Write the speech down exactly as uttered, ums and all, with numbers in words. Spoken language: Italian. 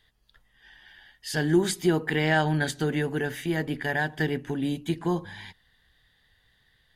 Sallustio crea una storiografia di carattere politico